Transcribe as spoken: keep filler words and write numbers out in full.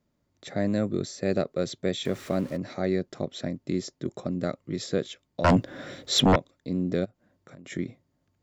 China will set up A special fund and hire top scientists to conduct research on smog in the country